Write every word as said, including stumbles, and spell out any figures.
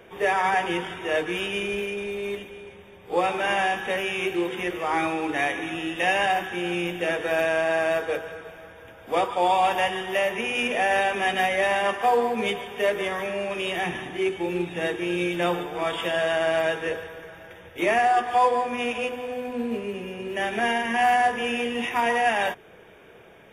عن السبيل وما كيد فرعون إلا في تباب وقال الذي آمن يا قوم اتبعون أهدكم سبيل الرشاد يا قوم إنما هذه الحياة